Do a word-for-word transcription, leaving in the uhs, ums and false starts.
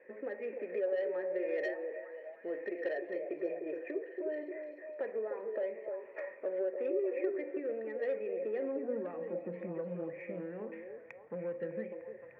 Смотрите, белая Мадейра. Вот прекрасно себя здесь чувствует под лампой. Вот. И еще какие у меня новинки. Я новую лампу купила мощную. Вот она.